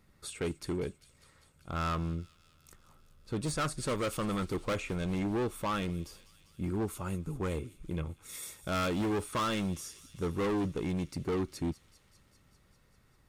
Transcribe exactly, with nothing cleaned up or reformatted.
straight to it. Um, so just ask yourself that fundamental question, and you will find you will find the way. You know, uh, you will find the road that you need to go to